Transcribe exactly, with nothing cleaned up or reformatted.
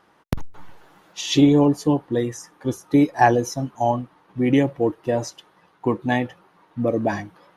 She also plays Christy Allison on video podcast Goodnight Burbank.